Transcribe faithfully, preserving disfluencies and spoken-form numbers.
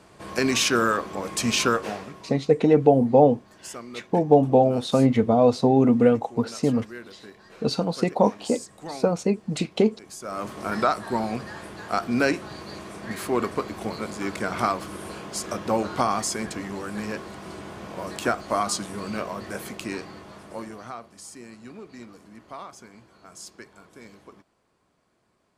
any shirt or t-shirt on. Diante daquele bombom, tipo o bombom sonho de valsa ou ouro branco por cima, eu só não sei qual que é, só não sei de que. And that grown at night before they put the curtains, you can have a dog passing to urinate, or a cat passes urinate or defecate, or you have the same human being like passing and spit and thing.